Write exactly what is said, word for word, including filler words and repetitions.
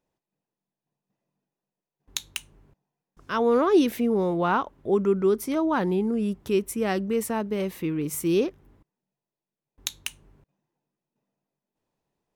Àwòrán yìí fi hàn wá òdòdó tí ó wà nínú ike tí a gbé sábẹ́ fèrèsé.